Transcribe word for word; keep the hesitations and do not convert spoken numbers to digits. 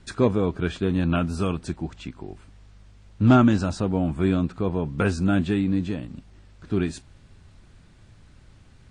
Wojskowe określenie nadzorcy kuchcików. Mamy za sobą wyjątkowo beznadziejny dzień, który